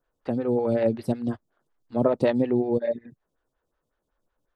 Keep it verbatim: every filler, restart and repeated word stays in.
تعمله آه، بسمنة، مرة تعمله